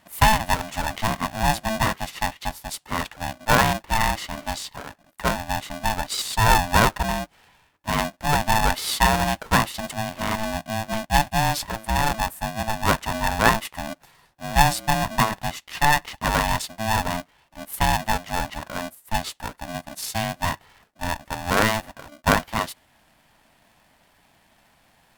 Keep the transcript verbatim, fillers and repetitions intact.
Further to include it has been noticed just this past week by Paris in this coronation. They were so welcoming, and there were so many questions we had in the evening. It is available for you to watch on our live stream. Westminster Baptist Church, O S B O N, in Fayetteville, Georgia, on Facebook, and you can see that uh, the live broadcast.